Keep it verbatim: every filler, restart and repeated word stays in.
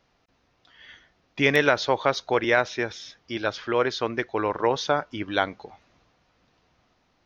Tiene las hojas coriáceas y las flores son de color rosa y blanco.